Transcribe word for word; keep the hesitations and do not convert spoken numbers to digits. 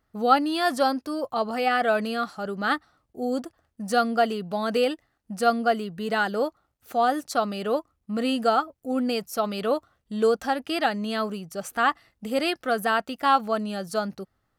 वन्यजन्तु अभयारण्यहरूमा उद, जङ्गली बँदेल, जङ्गली बिरालो, फल चमेरो, मृग, उड्ने चमेरो, लोथर्के र न्याउरी जस्ता धेरै प्रजातिका वन्यजन्तु